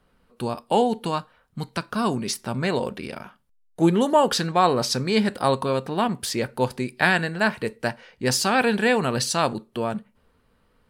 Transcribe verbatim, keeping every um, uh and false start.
tuo outoa, mutta kaunista melodiaa. Kuin lumouksen vallassa miehet alkoivat lampsia kohti äänen lähdettä ja saaren reunalle saavuttuaan